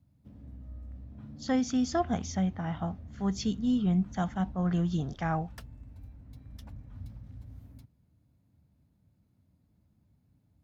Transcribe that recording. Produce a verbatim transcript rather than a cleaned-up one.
瑞士蘇黎世大學附設醫院就發佈了研究。